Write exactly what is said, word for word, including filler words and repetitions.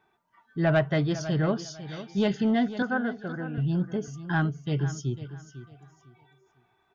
La batalla es feroz y al final todos los sobrevivientes han perecido.